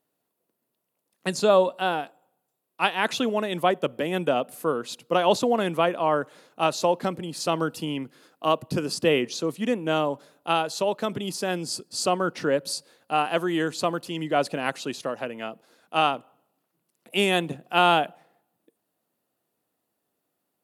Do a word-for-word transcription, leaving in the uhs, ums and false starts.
And so uh, I actually want to invite the band up first, but I also want to invite our uh, Salt Company summer team up to the stage. So if you didn't know, uh, Salt Company sends summer trips uh, every year. Summer team, you guys can actually start heading up. Uh, and uh,